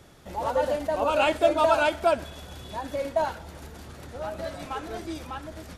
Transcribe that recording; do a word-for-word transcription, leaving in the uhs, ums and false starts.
बाबा right turn, बाबा right turn. Centre. मानने जी, मानने जी.